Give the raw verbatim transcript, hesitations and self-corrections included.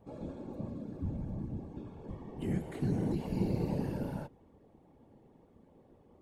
You can hear